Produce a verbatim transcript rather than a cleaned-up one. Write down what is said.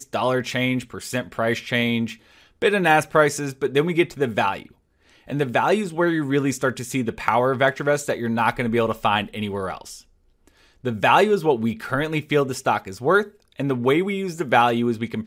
dollar change, percent price change, bid and ask prices, but then we get to the value. And the value is where you really start to see the power of VectorVest that you're not going to be able to find anywhere else. The value is what we currently feel the stock is worth, and the way we use the value is we can